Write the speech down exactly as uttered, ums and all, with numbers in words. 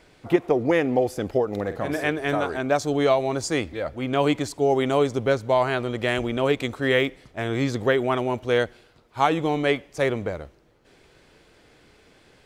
get the win most important when it comes and, to and, and, and that's what we all want to see. Yeah. We know he can score. We know he's the best ball handler in the game. We know he can create, and he's a great one-on-one player. How are you going to make Tatum better?